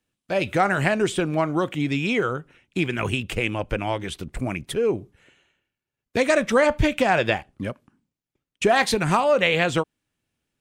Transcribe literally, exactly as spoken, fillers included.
Hey, Gunnar Henderson won Rookie of the Year, even though he came up in August of twenty-two. They got a draft pick out of that. Yep. Jackson Holliday has a